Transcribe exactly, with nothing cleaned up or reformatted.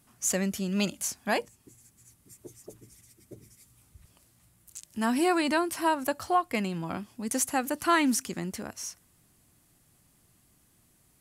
seventeen minutes, right? Now here we don't have the clock anymore. We just have the times given to us.